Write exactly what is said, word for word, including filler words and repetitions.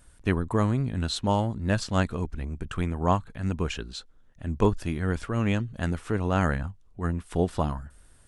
They were growing in a small nest-like opening between the rock and the bushes, and both the erythronium and the fritillaria were in full flower.